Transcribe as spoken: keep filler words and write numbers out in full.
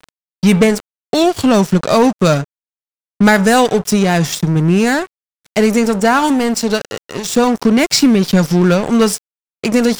Je bent ongelooflijk open, maar wel op de juiste manier. En ik denk dat daarom mensen de, zo'n connectie met jou voelen. Omdat ik denk dat